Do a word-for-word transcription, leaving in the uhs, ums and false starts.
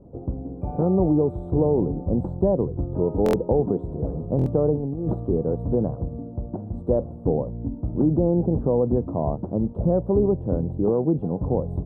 Turn the wheel slowly and steadily to avoid oversteering and starting a new skid or spin-out. Step four. Regain control of your car and carefully return to your original course.